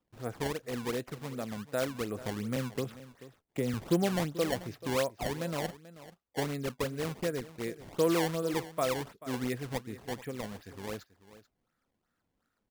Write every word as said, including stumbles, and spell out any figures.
ejercer el derecho fundamental de los alimentos que en su momento le asistió al menor, con independencia de que solo uno de los padres hubiese satisfecho las necesidades